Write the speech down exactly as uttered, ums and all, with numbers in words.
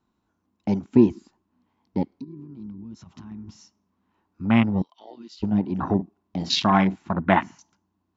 and faith that even in the worst of times, man will always unite in hope and strive for the best.